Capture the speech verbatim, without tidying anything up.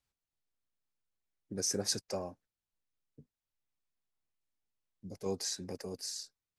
بس نفس الطعم. بطاطس البطاطس.